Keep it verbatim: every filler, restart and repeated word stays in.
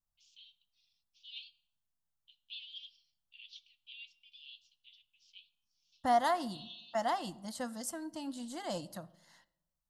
Peraí, peraí, deixa eu ver se eu entendi direito.